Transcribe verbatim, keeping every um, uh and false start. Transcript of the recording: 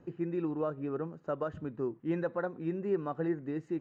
ஹிந்தியில் உருவாகி வரும் சபாஷ் மித்து. இந்த படம் இந்திய மகளிர் தேசிய